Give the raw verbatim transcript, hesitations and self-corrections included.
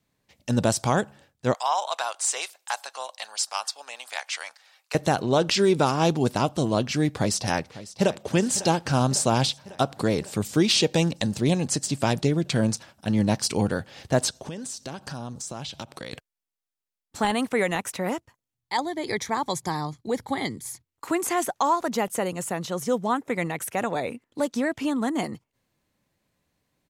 And the best part? They're all about safe, ethical, and responsible manufacturing. Get that luxury vibe without the luxury price tag. Price tag. Hit up quince.com slash upgrade for free shipping and three sixty-five day returns on your next order. That's quince.com slash upgrade. Planning for your next trip? Elevate your travel style with Quince. Quince has all the jet-setting essentials you'll want for your next getaway, like European linen,